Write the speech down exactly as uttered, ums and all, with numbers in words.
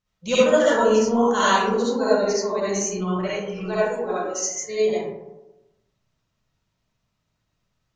dio protagonismo a algunos jugadores jóvenes sin nombre en lugar de jugadores estrella.